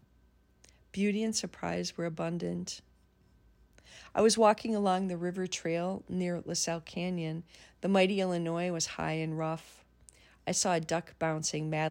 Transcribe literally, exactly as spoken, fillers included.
Beauty and surprise were abundant. I was walking along the river trail near LaSalle Canyon. The mighty Illinois was high and rough. I saw a duck bouncing madly